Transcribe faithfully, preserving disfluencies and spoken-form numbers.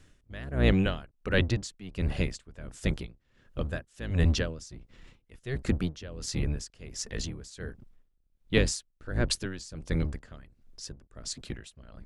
Mad I am not, but I did speak in haste without thinking of that feminine jealousy, if there could be jealousy in this case, as you assert. Yes, perhaps there is something of the kind, said the prosecutor, smiling.